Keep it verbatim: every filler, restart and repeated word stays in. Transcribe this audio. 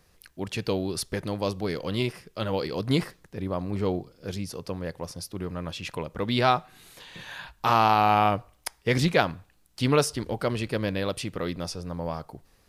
určitou zpětnou vazbu i o nich, nebo i od nich, který vám můžou říct o tom, jak vlastně studium na naší škole probíhá. A jak říkám, tímhle s tím okamžikem je nejlepší projít na seznamováku.